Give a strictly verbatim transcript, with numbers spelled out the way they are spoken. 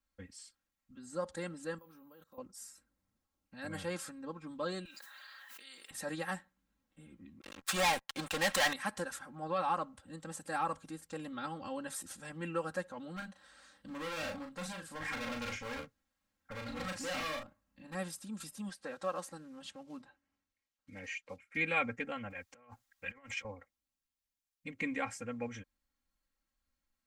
كويس. بالظبط، هي مش زي بابجي موبايل خالص. يعني انا تمام. شايف ان بابجي موبايل إيه، سريعه، إيه، فيها امكانيات. يعني حتى في موضوع العرب، ان انت مثلا تلاقي عرب كتير تتكلم معاهم او نفس فاهمين لغتك عموما، الموضوع ده اه، منتشر في دي بابجي حاجة نادرة موبايل. شوية، حاجة نادرة انما في ستيم. تلاقي اه انها في ستيم، في ستيم مست- يعتبر اصلا مش موجوده. ماشي. طب في لعبة كده أنا لعبتها تقريبا شهر، يمكن دي أحسن لعبة ببجي.